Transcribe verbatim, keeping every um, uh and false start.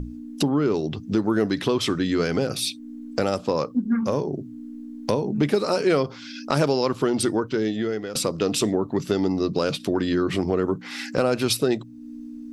thrilled that we're going to be closer to U A M S. And I thought, mm-hmm. oh, oh, because I, you know, I have a lot of friends that worked at U A M S. I've done some work with them in the last forty years and whatever. And I just think,